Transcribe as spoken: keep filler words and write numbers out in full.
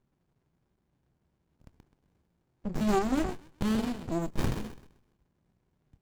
Диор и Гуччи.